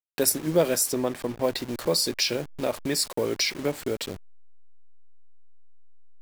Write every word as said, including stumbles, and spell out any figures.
dessen Überreste man vom heutigen Košice nach Miskolc überführte.